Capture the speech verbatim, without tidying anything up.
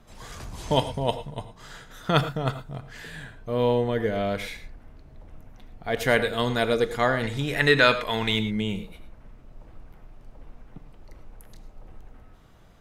Oh my gosh. I tried to own that other car and he ended up owning me.